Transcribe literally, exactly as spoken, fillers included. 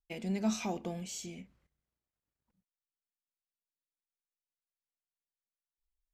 就那个好东西。